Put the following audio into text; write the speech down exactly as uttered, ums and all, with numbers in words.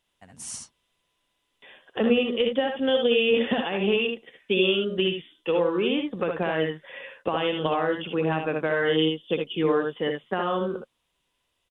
I mean, it definitely, I hate seeing these stories because by and large we have a very secure system